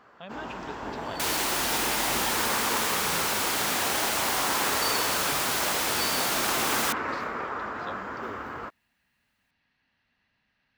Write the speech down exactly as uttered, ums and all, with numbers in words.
I imagined at the time.